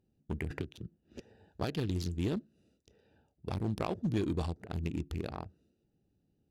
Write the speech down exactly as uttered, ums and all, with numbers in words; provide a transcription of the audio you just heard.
unterstützen. Weiter lesen wir, warum brauchen wir überhaupt eine E P A?